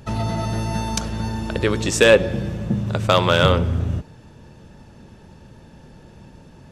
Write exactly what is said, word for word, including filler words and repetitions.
I did what you said. I found my own.